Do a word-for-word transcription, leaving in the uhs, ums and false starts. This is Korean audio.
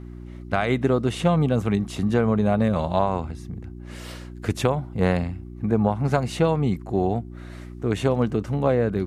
나이 들어도 시험이란 소리는 진절머리 나네요. 아우, 했습니다. 그쵸? 예. 근데 뭐 항상 시험이 있고 또 시험을 또 통과해야 되고